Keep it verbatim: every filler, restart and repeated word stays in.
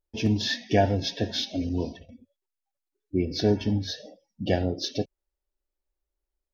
Insurgents gathered sticks and wood. The insurgents gathered sticks